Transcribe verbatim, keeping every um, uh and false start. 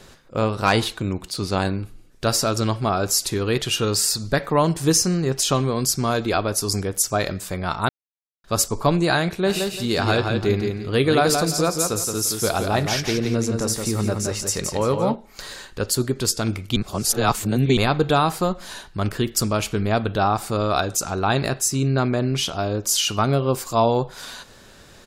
äh, reich genug zu sein. Das also nochmal als theoretisches Background-Wissen. Jetzt schauen wir uns mal die Arbeitslosengeld zwei Empfänger an. Was bekommen die eigentlich? Die erhalten, erhalten den, den Regelleistungssatz. Das ist für Alleinstehende sind das vierhundertsechzehn Euro. Dazu gibt es dann gegebenenfalls Mehrbedarfe. Man kriegt zum Beispiel Mehrbedarfe als alleinerziehender Mensch, als schwangere Frau.